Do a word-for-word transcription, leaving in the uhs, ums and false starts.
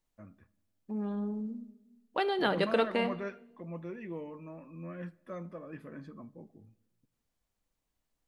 Mm, bueno, De no, todas yo creo maneras, como que te, como te digo, no, no es tanta la diferencia tampoco.